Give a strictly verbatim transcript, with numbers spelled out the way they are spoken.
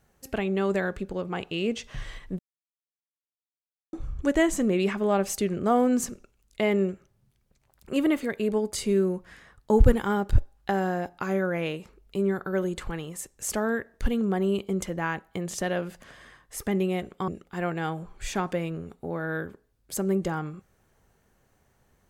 but I know there are people of my age with this and maybe have a lot of student loans. And even if you're able to open up a I R A in your early twenties, start putting money into that instead of spending it on, I don't know, shopping or something dumb.